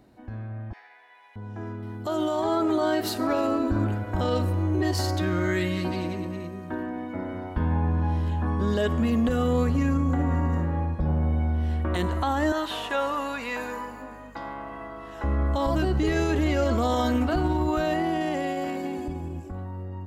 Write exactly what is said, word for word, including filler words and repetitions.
Along life's road of mystery, let me know you, and I'll show you all the beauty along the way.